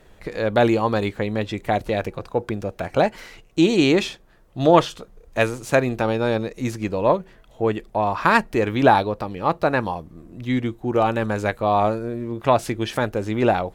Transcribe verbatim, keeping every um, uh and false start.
beli amerikai Magic kártyajátékot koppintották le, és most ez szerintem egy nagyon izgi dolog, hogy a háttérvilágot, ami adta, nem a Gyűrűk ura, nem ezek a klasszikus fantasy világok